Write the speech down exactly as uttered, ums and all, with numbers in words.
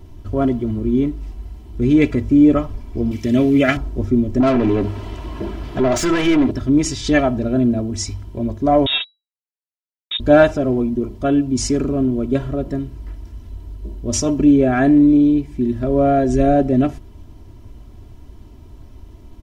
إخوان الجمهوريين، وهي كثيرة ومتنوعة وفي متناول اليد. القصيدة هي من تخميس الشيخ عبد الغني النابلسي، ومطلعه: كاثر وجد القلب سرا وجهرة، وصبري عني في الهوى زاد نفر